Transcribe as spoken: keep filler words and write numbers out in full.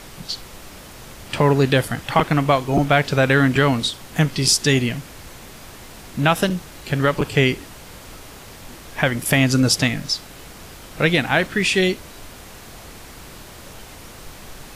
It's totally different. Talking about going back to that Aaron Jones empty stadium. Nothing can replicate having fans in the stands. But again, I appreciate